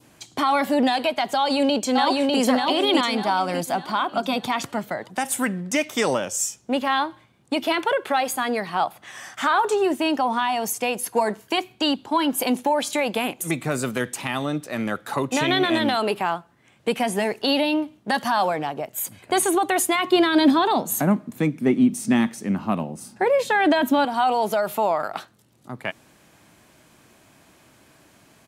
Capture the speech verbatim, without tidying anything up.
Power Food Nugget, that's all you need to know. Oh, you need these to are know. eighty-nine dollars a pop. Okay, cash preferred. That's ridiculous. Mikhail, you can't put a price on your health. How do you think Ohio State scored fifty points in four straight games? Because of their talent and their coaching. No, no, no, and... no, no, Mikhail. Because they're eating the Power Nuggets. Okay. This is what they're snacking on in huddles. I don't think they eat snacks in huddles. Pretty sure that's what huddles are for. Okay.